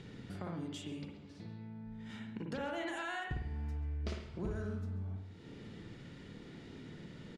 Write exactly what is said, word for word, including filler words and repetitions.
from your cheeks. Darling, I will